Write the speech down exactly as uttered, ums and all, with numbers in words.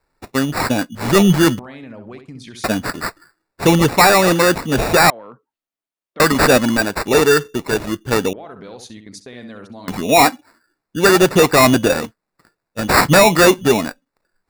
Spring scent zings your brain and awakens your senses. So when you finally emerge from the shower, thirty-seven minutes later, because you paid the water bill so you can stay in there as long as you want, you're ready to take on the day. And smell great doing it.